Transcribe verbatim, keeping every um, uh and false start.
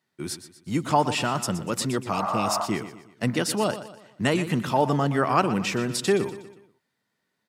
You call the shots on what's in your podcast queue. And guess what? Now you can call them on your auto insurance too.